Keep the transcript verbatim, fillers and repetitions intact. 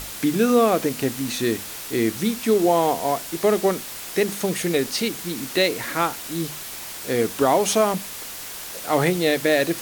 billeder, den kan vise øh, videoer, og i bund og grund den funktionalitet, vi i dag har i øh, browser, afhængig af, hvad er det